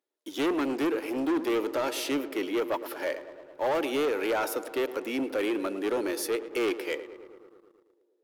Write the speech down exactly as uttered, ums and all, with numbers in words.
یہ مندر ہندو دیوتا شیو کے لیے وقف ہے اور یہ ریاست کے قدیم ترین مندروں میں سے ایک ہے۔